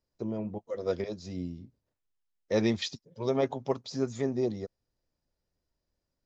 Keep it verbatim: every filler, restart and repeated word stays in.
Também é um bom guarda-redes e é de investir. O problema é que o Porto precisa de vender e